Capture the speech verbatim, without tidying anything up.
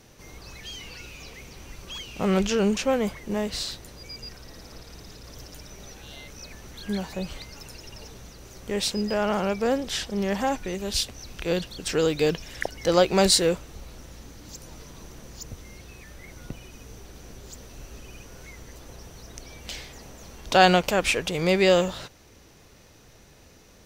one hundred twenty, nice. Nothing. You're sitting down on a bench and you're happy. That's good. That's really good. They like my zoo. Dino capture team. Maybe I'll